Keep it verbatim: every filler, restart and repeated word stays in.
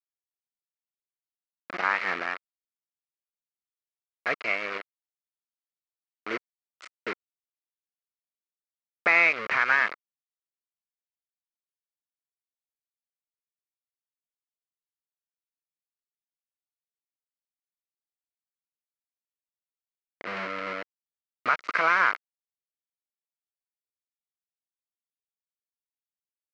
Bye, Hannah. Okay. แป้งทาหน้ามัสคาร่า